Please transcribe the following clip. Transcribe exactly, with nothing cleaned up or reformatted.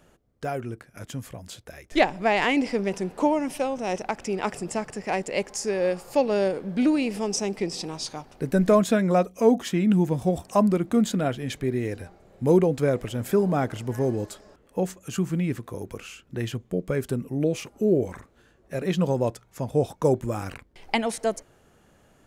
duidelijk uit zijn Franse tijd. Ja, wij eindigen met een korenveld uit achttien achtentachtig, uit de echt uh, volle bloei van zijn kunstenaarschap. De tentoonstelling laat ook zien hoe Van Gogh andere kunstenaars inspireerde. Modeontwerpers en filmmakers bijvoorbeeld. Of souvenirverkopers. Deze pop heeft een los oor. Er is nogal wat Van Gogh koopwaar. En of dat